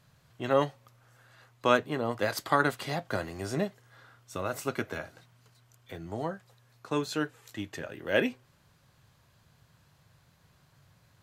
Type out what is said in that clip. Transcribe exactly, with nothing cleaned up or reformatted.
you know? But, you know, that's part of cap gunning, isn't it? So let's look at that in more closer detail. You ready?